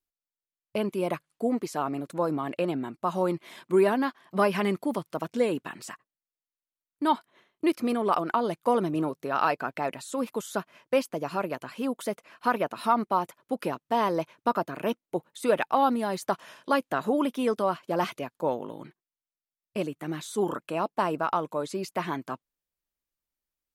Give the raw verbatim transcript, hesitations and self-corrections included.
En tiedä, kumpi saa minut voimaan enemmän pahoin, Brianna vai hänen kuvottavat leipänsä. No, nyt minulla on alle kolme minuuttia aikaa käydä suihkussa, pestä ja harjata hiukset, harjata hampaat, pukea päälle, pakata reppu, syödä aamiaista, laittaa huulikiiltoa ja lähteä kouluun. Eli tämä surkea päivä alkoi siis tähän tapaan.